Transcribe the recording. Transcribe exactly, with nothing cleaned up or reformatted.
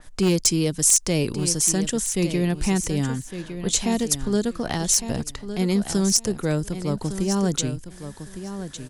deity of a state was a central figure in a pantheon, which had its political aspect and influenced the growth of local theology.